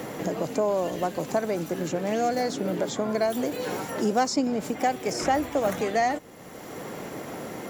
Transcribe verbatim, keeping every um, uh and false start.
Costó, va a costar veinte millones de dólares, una inversión grande, y va a significar que Salto va a quedar